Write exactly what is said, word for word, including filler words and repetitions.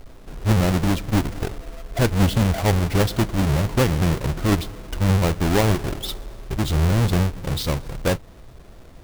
Humanity is beautiful. Have you seen how majestically McLean and curves turn like the rivals? It is amazing and something that